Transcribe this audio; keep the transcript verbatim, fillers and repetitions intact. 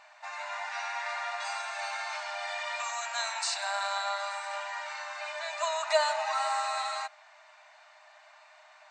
想不敢忘。